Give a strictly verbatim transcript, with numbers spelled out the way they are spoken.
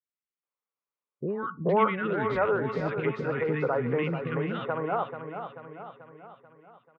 Or to or, give you another example, this is the case that I think may be coming up.